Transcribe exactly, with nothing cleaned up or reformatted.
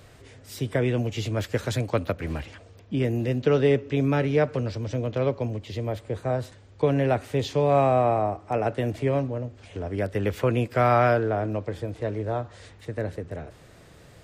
Sí que ha habido muchísimas quejas en cuanto a primaria. Y en, dentro de primaria pues nos hemos encontrado con muchísimas quejas con el acceso a, a la atención, bueno, pues la vía telefónica, la no presencialidad, etcétera, etcétera.